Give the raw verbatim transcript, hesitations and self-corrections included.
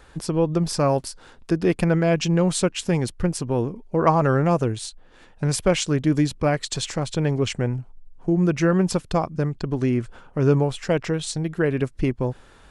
principled themselves, that they can imagine no such thing as principle or honor in others, and especially do these blacks distrust an Englishman, whom the Germans have taught them to believe are the most treacherous and degraded of people.